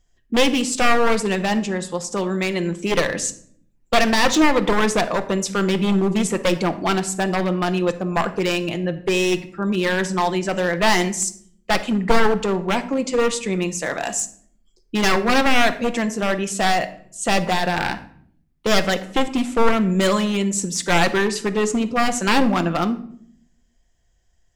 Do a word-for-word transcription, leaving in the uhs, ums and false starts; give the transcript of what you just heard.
Maybe Star Wars and Avengers will still remain in the theaters, but imagine all the doors that opens for maybe movies that they don't want to spend all the money with the marketing and the big premieres and all these other events that can go directly to their streaming service. You know, one of our patrons had already said, said that uh, they have like fifty-four million subscribers for Disney Plus, and I'm one of them.